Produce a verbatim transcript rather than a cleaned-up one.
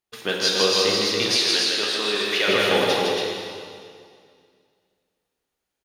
Men sposi instrument, yo soy pianoforte.